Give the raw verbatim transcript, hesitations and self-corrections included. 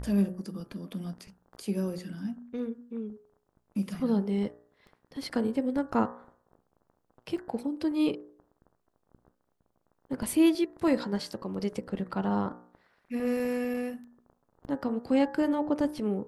喋る言葉と大人って違うじゃないうんうんみたいそうだな。ね。確かに。でもなんか結構本当になんか政治っぽい話とかも出てくるから、へえ。なんかもう子役の子たちも